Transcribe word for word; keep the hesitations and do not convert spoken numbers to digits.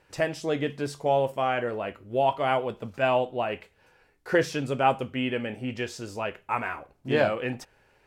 potentially get disqualified or like walk out with the belt, like Christian's about to beat him and he just is like, I'm out. You yeah. know, and